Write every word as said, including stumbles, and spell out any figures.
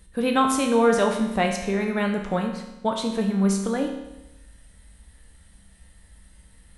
Could he not see Nora's elfin face peering around the point, watching for him wistfully?